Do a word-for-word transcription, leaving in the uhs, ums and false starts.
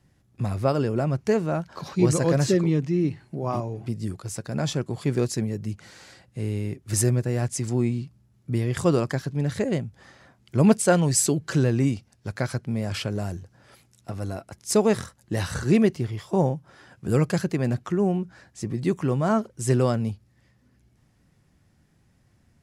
המעבר לעולם הטבע, כוחי ועוצם ש... ידי, וואו. בדיוק, הסכנה של כוחי ועוצם ידי. וזה באמת היה הציווי ביריחו, לא לקחת מן החרם. לא מצאנו איסור כללי לקחת מהשלל, אבל הצורך להחרים את יריחו, ולא לקחת ממנה כלום, זה בדיוק לומר, זה לא אני.